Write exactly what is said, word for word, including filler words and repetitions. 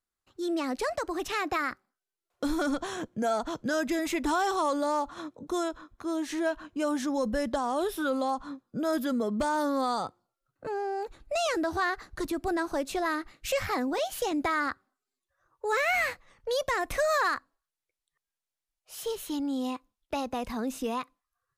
一秒钟都不会差的。那那真是太好了，可可是要是我被打死了，那怎么办啊？嗯，那样的话可就不能回去啦，是很危险的。哇，米宝特！谢谢你，贝贝同学。